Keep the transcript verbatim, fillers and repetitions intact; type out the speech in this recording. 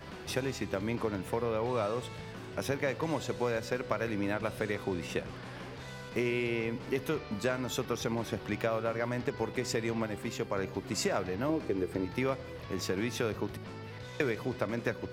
Ya le hice también con el Foro de Abogados acerca de cómo se puede hacer para eliminar la feria judicial. Eh, esto ya nosotros hemos explicado largamente por qué sería un beneficio para el justiciable, ¿no? Que en definitiva el servicio de justicia debe justamente a